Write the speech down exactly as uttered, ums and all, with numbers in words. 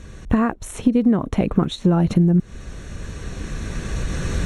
Perhaps he did not take much delight in them.